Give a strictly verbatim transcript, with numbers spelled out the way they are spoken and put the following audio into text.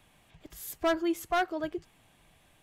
It's sparkly sparkle like it's